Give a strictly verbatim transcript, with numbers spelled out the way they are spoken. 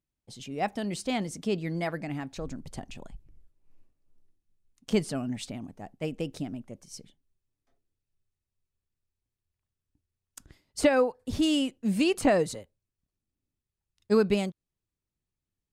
This is you. You have to understand as a kid, you're never going to have children potentially. Kids don't understand what that. They, they can't make that decision. So he vetoes it. It would ban